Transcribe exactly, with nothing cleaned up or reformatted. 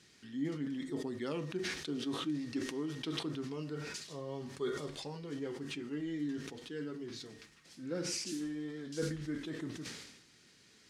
Lire, il regarde, de temps en temps il dépose, d'autres demandent à, à prendre et à retirer et à porter à la maison. Là, c'est la bibliothèque un peu